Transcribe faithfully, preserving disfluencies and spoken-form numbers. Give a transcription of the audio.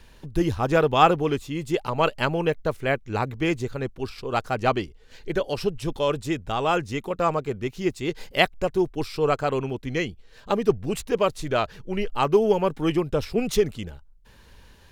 ইতিমধ্যেই হাজারবার বলেছি যে আমার এমন একটা ফ্ল্যাট লাগবে যেখানে পোষ্য রাখা যাবে। এটা অসহ্যকর যে দালাল যে কটা আমাকে দেখিয়েছে একটাতেও পোষ্য রাখার অনুমতি নেই। আমি তো বুঝতে পারছি না উনি আদৌ আমার প্রয়োজনটা শুনছেন কিনা।